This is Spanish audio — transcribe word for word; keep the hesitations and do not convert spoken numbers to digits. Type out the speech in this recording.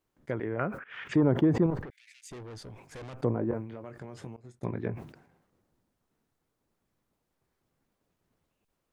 calidad. Sí, no, aquí decimos que sí es eso. Se llama Tonayán, la marca más famosa es Tonayán.